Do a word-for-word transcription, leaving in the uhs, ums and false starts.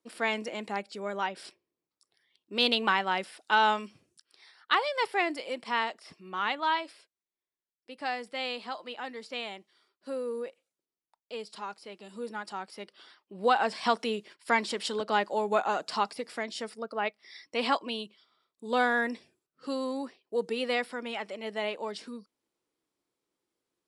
friends impact your life? Meaning my life. Um, I think that friends impact my life because they help me understand who is toxic and who's not toxic, what a healthy friendship should look like, or what a toxic friendship look like. They help me learn who will be there for me at the end of the day, or who